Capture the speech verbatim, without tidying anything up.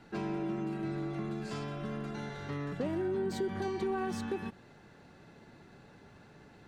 Friends who come to ask